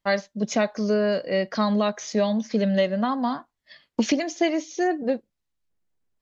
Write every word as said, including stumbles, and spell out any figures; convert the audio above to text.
tarz bıçaklı, e, kanlı aksiyon filmlerini ama bu film serisi